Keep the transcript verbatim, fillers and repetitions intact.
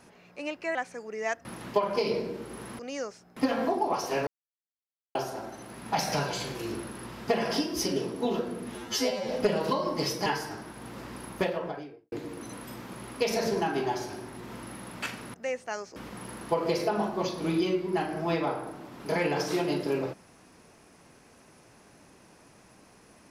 en el que la seguridad... ¿Por qué? Unidos. ¿Pero cómo va a ser a Estados Unidos? ¿Pero a quién se le ocurre? O sea, ¿pero dónde está Ferrocaribe? Esa es una amenaza. De Estados Unidos. Porque estamos construyendo una nueva relación entre los